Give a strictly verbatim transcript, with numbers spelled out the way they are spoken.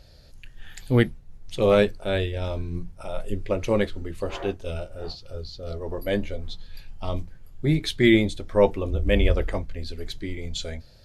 We, so I, I um, uh, in Plantronics, when we first did that, as, as uh, Robert mentions, um, we experienced a problem that many other companies are experiencing.